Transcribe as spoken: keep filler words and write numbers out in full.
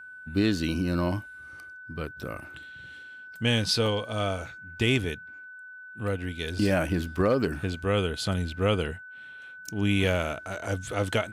busy, you know. But uh, man, so uh, David Rodriguez, yeah, his brother, his brother, Sonny's brother. We, uh, I've, I've gotten